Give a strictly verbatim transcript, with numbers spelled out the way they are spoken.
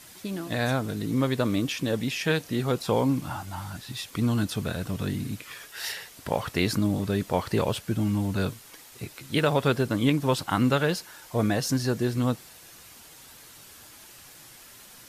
Kino. Ja, weil ich immer wieder Menschen erwische, die halt sagen, ah, nein, ich bin noch nicht so weit oder ich, ich brauche das noch oder ich brauche die Ausbildung noch oder ich, jeder hat halt dann irgendwas anderes, aber meistens ist ja das nur